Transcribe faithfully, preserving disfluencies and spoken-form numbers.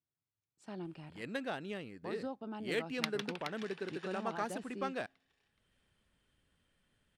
سلام کردم. என்னங்க அநியாயம் இது? بزرگ به من نگاه ஏடிஎம்ல کرد و இருந்து گفت pணம் எடுக்கிறதுக்கு بیکار எல்லாமா காசு مقدسی பிடிப்பாங்க?